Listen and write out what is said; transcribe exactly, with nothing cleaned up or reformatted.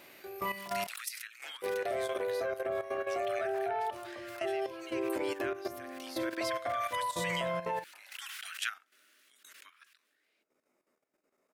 Questi nuovi televisori che avrebbero raggiunto il mercato, nelle linee guida strettissime, pensiamo che abbiamo questo segnale che è tutto già